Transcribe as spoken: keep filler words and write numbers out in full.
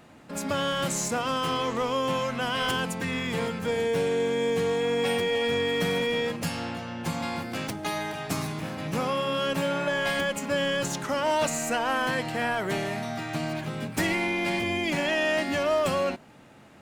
It's my sorrow not to be in vain. Lord, let this cross I carry